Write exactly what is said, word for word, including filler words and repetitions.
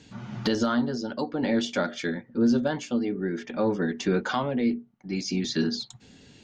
Designed as an open-air structure, it was eventually roofed over to accommodate these uses.